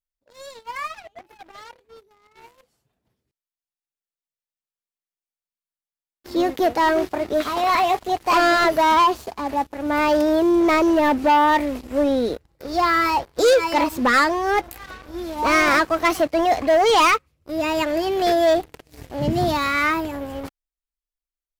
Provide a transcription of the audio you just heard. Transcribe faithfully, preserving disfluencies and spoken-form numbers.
Iya, itu Barbie guys. Yuk kita pergi. Ayo, ayo kita. Ah guys, ada permainannya Barbie. Iya, ih iya, keras iya. banget. Iya. Nah, aku kasih tunjuk dulu ya. Iya, yang ini. Yang ini ya, yang ini.